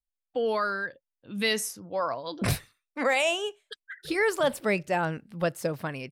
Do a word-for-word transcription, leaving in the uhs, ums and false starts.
for this world. Right? Here's let's break down what's so funny.